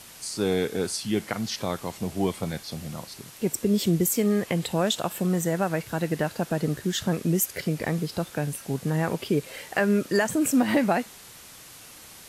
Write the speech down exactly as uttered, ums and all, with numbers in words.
es hier ganz stark auf eine hohe Vernetzung hinausläuft. Jetzt bin ich ein bisschen enttäuscht, auch von mir selber, weil ich gerade gedacht habe, bei dem Kühlschrank, Mist, klingt eigentlich doch ganz gut. Naja, okay. Ähm, lass uns mal weiter.